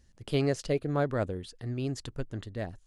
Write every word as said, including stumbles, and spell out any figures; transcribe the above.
The king has taken my brothers, and means to put them to death.